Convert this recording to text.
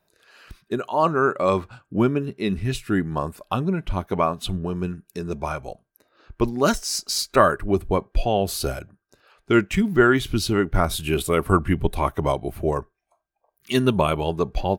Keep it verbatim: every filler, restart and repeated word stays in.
In honor of Women in History Month, I'm going to talk about some women in the Bible. But let's start with what Paul said. There are two very specific passages that I've heard people talk about before in the Bible that Paul